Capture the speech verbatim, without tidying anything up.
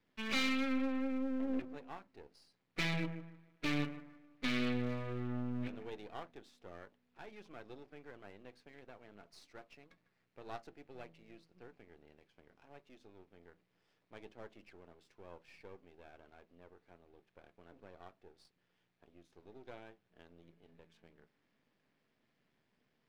And we play octaves. And the way the octaves start, I use my little finger and my index finger. That way I'm not stretching. But lots of people like to use the third finger and the index finger. I like to use the little finger. My guitar teacher when I was twelve showed me that, and I've never kind of looked back. When I play octaves, I use the little guy and the index finger.